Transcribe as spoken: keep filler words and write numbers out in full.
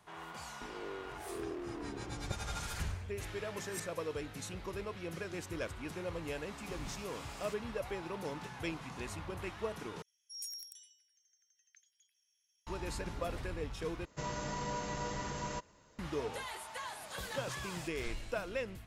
Te esperamos el sábado veinticinco de noviembre desde las diez de la mañana en Chilevisión, Avenida Pedro Montt, veintitrés cincuenta y cuatro. Puedes ser parte del show de casting de talento.